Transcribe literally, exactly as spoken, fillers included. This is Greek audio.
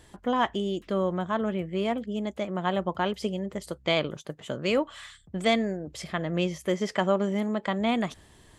Απλά η, το μεγάλο reveal γίνεται, η μεγάλη αποκάλυψη γίνεται στο τέλος του επεισοδίου. Δεν ψυχανεμίζεστε εσείς καθόλου, δεν δίνουμε κανένα